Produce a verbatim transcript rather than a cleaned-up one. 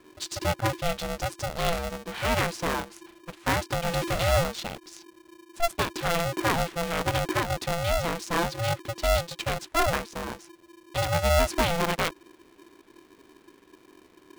which typically featured distant lands and hide ourselves, would first introduce the animal shapes. Since that time, partly for habit and partly to amuse ourselves, we have continued to transform ourselves. And it was in this way that I got